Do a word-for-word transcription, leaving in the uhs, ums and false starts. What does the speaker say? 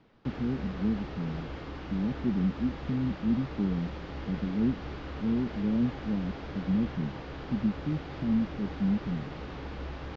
Airport of Riverside, selected in eighteen eighty-four by the late A. Lawrence Ross of Milton to be Chief Tongue Coach Missioner.